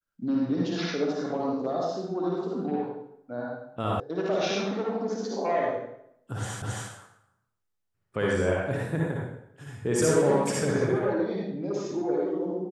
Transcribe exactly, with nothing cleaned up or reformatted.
ninguém tinha esperança que a bola entrasse e o goleiro foi gol, né? Ah. Ele tá achando que vai acontecer isso lá. Pois é. Esse é o ponto. Nesse gol aí,